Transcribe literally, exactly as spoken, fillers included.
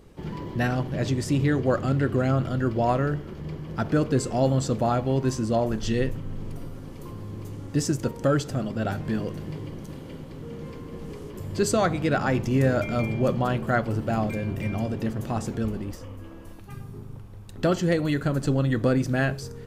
Now, as you can see here, we're underground, underwater. I built this all on survival. This is all legit. This is the first tunnel that I built, just so I could get an idea of what Minecraft was about and, and all the different possibilities. Don't you hate when you're coming to one of your buddies' maps